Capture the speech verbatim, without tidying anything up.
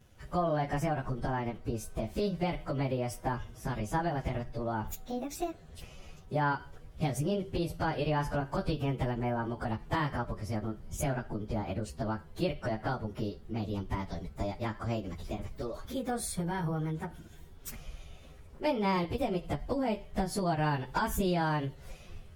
kollega seurakuntalainen piste fi verkkomediasta. Sari Savela, tervetuloa. Kiitoksia. Ja Helsingin piispa Iri Askolan kotikentällä meillä on mukana pääkaupunkiseudun seurakuntia edustava kirkko- ja kaupunkimedian päätoimittaja Jaakko Heinimäki, tervetuloa. Kiitos, hyvää huomenta. Mennään pitemmittä puheitta suoraan asiaan.